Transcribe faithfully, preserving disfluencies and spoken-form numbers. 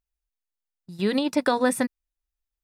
You need to go listen